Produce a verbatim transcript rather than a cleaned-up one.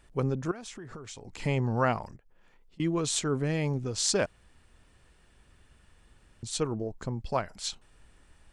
When the dress rehearsal came round, he was surveying the set with considerable compliance.